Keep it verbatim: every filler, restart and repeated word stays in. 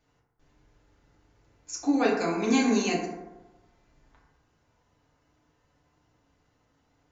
сколько у меня нет